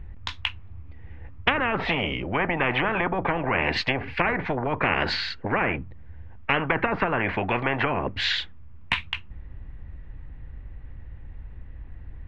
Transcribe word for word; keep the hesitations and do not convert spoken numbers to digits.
N L C, wey be Nigerian Labour Congress, dey fight for workers' right and better salary for government jobs.